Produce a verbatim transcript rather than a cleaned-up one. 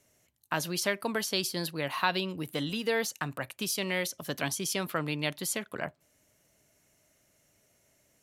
As we share conversations we are having with the leaders and practitioners of the transition from linear to circular.